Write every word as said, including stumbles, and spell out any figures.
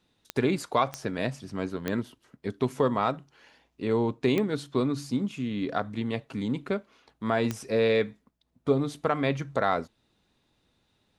três, quatro semestres, mais ou menos, eu tô formado. Eu tenho meus planos, sim, de abrir minha clínica, mas é planos para médio prazo.